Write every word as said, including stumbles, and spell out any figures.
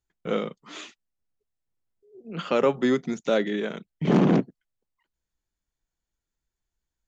آه. خراب بيوت مستعجل يعني.